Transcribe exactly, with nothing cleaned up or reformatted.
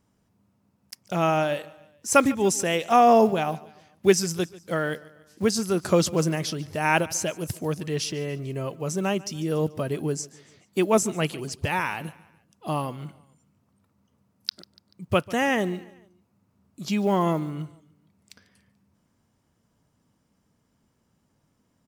uh, some people will say, oh, well, Wizards of the, or Wizards of the Coast wasn't actually that upset with fourth edition. You know, it wasn't ideal, but it was, it wasn't like it was bad. Um, but then you, um,